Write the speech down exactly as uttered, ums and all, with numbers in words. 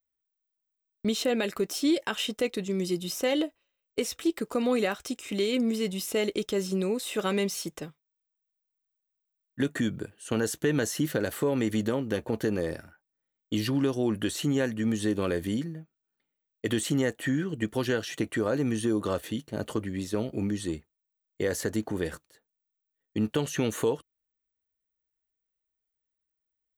Michel Malcotti, architecte du musée du sel, explique comment il a articulé musée du sel et casino sur un même site. Le cube, son aspect massif a la forme évidente d'un container. Il joue le rôle de signal du musée dans la ville et de signature du projet architectural et muséographique introduisant au musée et à sa découverte. Une tension forte